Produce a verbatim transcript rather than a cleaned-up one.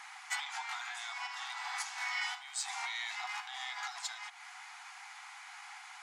music में अपने culture